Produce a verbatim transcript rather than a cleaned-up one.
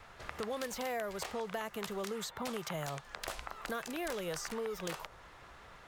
The woman's hair was pulled back into a loose ponytail, not nearly as smoothly